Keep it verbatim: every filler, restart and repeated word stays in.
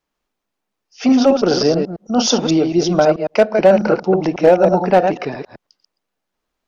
Fins al present no s'havia vist mai cap gran república democràtica.